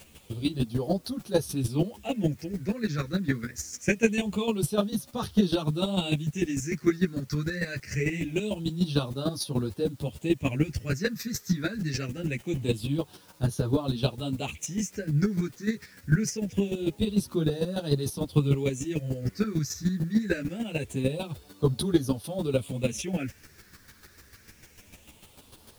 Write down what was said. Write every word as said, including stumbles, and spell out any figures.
et durant toute la saison à Menton dans les jardins Biovès. Cette année encore, le service Parc et Jardin a invité les écoliers mentonnais à créer leur mini-jardin sur le thème porté par le troisième festival des jardins de la Côte d'Azur, à savoir les jardins d'artistes. Nouveauté, le centre périscolaire et les centres de loisirs ont eux aussi mis la main à la terre, comme tous les enfants de la Fondation Alpha.